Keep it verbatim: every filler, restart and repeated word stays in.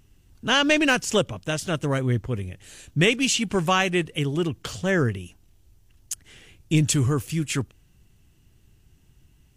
Nah, maybe not slip up. That's not the right way of putting it. Maybe she provided a little clarity into her future